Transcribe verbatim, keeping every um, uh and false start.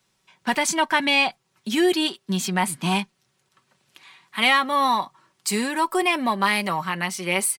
私の仮名有利にしますね。あれはもうじゅうろくねんも前のお話です。